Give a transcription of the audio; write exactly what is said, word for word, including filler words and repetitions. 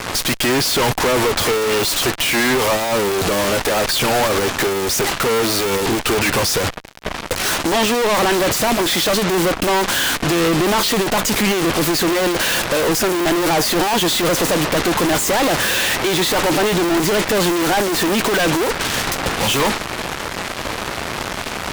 expliquer ce en quoi votre structure a euh, dans l'interaction avec euh, cette cause euh, autour du cancer. Bonjour, Orlane Gatsa, donc je suis chargée de développement des, des marchés des particuliers et des professionnels euh, au sein de Manera Assurance. Je suis responsable du plateau commercial et je suis accompagnée de mon directeur général, M. Nicolas Go. Bonjour.